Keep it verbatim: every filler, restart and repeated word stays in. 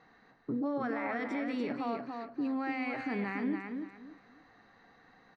不过我来了这里以后，因为很难